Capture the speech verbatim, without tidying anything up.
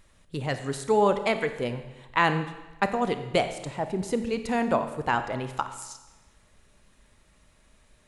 He has restored everything, and I thought it best to have him simply turned off without any fuss.